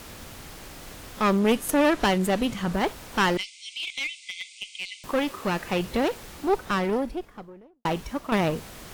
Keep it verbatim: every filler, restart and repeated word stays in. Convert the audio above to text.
অমৃতসৰৰ পাঞ্জাবী ধাবাত পালক পনীৰ আৰু নান একেলগ কৰি খোৱা খাদ্যই মোক আৰু অধিক খাবলৈ বাধ্য কৰায়।